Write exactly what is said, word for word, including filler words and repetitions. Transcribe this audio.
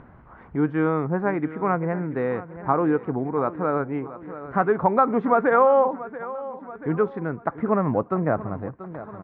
요즘 회사 일이 피곤하긴 했는데 바로 이렇게 몸으로 나타나다니 다들 건강 조심하세요. 윤정 씨는 딱 피곤하면 어떤 게 나타나세요?